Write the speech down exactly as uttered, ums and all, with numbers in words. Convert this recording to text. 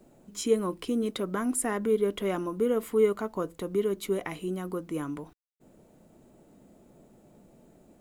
Chieng' okinyi to bang' saa abiriyo to yamo biro fuyo ka koth to biro chwe ahinya godhiambo.